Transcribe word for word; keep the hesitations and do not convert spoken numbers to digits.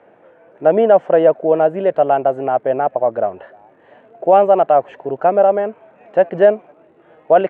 Na mimi nafurahia kuona zile talanta zinapeana hapa kwa ground. Kwanza nataka kushukuru cameraman, TechGen, wale